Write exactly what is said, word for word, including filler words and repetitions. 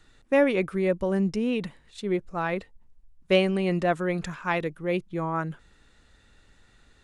"Very agreeable indeed," she replied, vainly endeavoring to hide a great yawn.